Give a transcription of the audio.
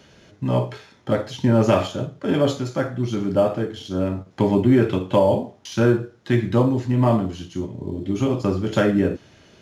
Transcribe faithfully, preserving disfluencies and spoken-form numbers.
No, praktycznie na zawsze, ponieważ to jest tak duży wydatek, że powoduje to to, że tych domów nie mamy w życiu dużo, zazwyczaj jeden.